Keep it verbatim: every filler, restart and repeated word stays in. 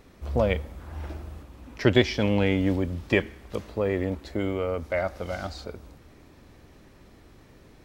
plate. Traditionally, you would dip the plate into a bath of acid.